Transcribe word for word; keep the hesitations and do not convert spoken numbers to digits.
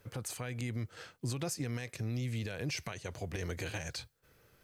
Platz freigeben, sodass Ihr Mac nie wieder in Speicherprobleme gerät.